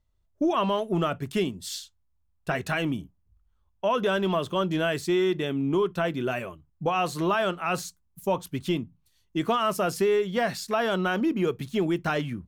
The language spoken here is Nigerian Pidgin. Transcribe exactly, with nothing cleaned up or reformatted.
Who among una pikins tie tie me? All the animals can't deny say them no tie the lion. But as lion ask fox pikin, he can't answer say, yes, lion, na me be your pikin we tie you.